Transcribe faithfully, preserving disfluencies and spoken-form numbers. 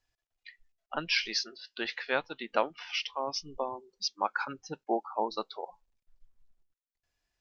Anschließend durchquerte die Dampfstraßenbahn das markante Burghauser Tor.